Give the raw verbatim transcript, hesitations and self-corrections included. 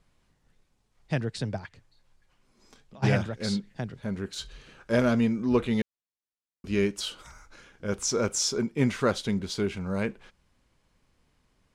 Hendrickson back. Yeah, Hendricks. And Hendricks. Hendricks. And I mean, looking at Yates, that's that's an interesting decision, right?